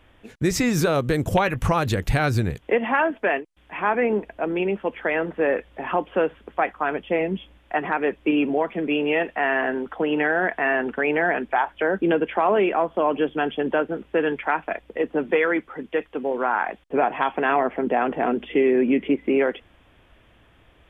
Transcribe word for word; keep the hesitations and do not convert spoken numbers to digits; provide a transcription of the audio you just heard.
This has uh, been quite a project, hasn't it? It has been. Having a meaningful transit helps us fight climate change and have it be more convenient and cleaner and greener and faster. You know, the trolley also, I'll just mention, doesn't sit in traffic. It's a very predictable ride. It's about half an hour from downtown to U T C or to